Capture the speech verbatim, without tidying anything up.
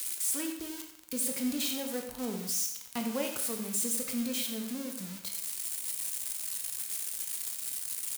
Sleeping is the condition of repose, and wakefulness is the condition of movement.